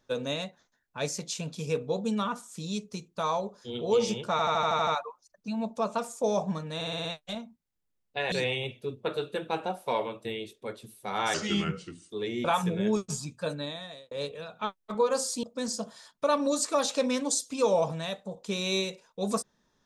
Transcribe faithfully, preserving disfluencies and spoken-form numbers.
né? Aí você tinha que rebobinar a fita e tal. Hoje, Uhum. cara, você tem uma plataforma, né? É, E tem tudo para tudo tem plataforma, tem Spotify, tem sim, para Netflix, né? música, né? É, é, agora sim, pensa, para música eu acho que é menos pior, né? Porque ou você